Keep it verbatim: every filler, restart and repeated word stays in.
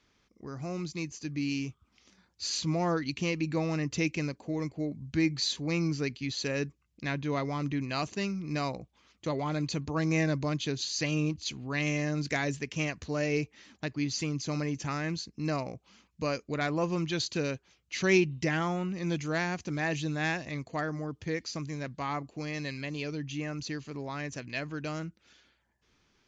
where Holmes needs to be smart. You can't be going and taking the quote-unquote big swings like you said. Now, do I want him to do nothing? No. Do I want him to bring in a bunch of Saints, Rams, guys that can't play like we've seen so many times? No. But would I love him just to trade down in the draft? Imagine that, and acquire more picks, something that Bob Quinn and many other G Ms here for the Lions have never done.